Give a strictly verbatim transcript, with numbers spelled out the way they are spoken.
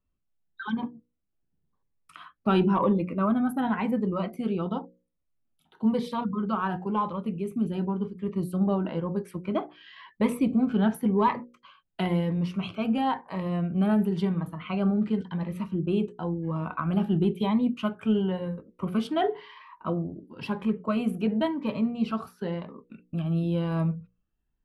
انا طيب هقول لك، لو انا مثلا عايزه دلوقتي رياضه تكون بتشتغل برضو على كل عضلات الجسم، زي برضو فكره الزومبا والايروبكس وكده، بس يكون في نفس الوقت آه، مش محتاجه آه، ان انا انزل جيم مثلا، حاجه ممكن امارسها في البيت او آه، اعملها في البيت يعني بشكل بروفيشنال او شكل كويس جدا، كاني شخص آه، يعني